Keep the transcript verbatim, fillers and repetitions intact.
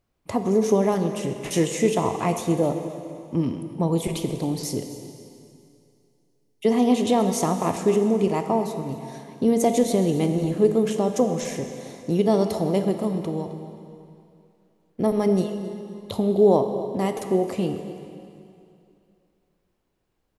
它不是说让你只只去找 I T 的，嗯，某个具体的东西。觉得他应该是这样的想法，出于这个目的来告诉你，因为在这些里面你会更受到重视，你遇到的同类会更多。那么你通过 networking